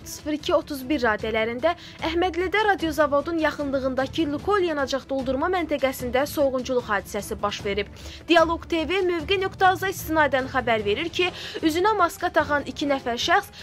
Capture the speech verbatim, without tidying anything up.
sıfır iki otuz bir radələrində Əhmədlidə radiozavodun yaxınlığındakı Lukol yanacaq doldurma məntəqəsində soyğunçuluq hadisəsi baş verib. Dialoq T V mövqe nöqtə az-a istinadən xəbər verir ki, üzünə maska taxan iki nəfər şəxs